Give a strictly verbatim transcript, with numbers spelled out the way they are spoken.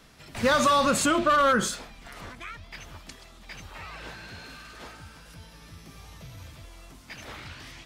He has all the supers!